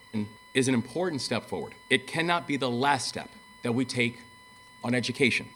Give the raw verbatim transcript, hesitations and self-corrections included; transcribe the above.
is an important step forward. It cannot be the last step that we take on education.